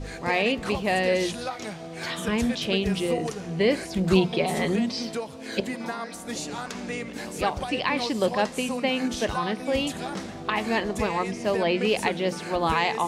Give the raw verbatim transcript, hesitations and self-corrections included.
right? Because time changes this weekend. Y'all, see, I should look up these things, but honestly, I've gotten to the point where I'm so lazy, I just rely on